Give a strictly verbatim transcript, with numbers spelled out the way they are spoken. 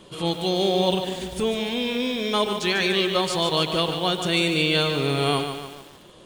فطور ثم ارجع البصر كرتين